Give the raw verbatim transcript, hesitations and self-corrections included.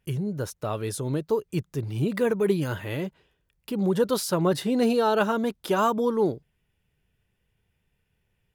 इन दस्तावेज़ों में तो इतनी गड़बड़ियाँ हैं कि मुझे तो समझ ही नहीं आ रहा मैं क्या बोलूँ।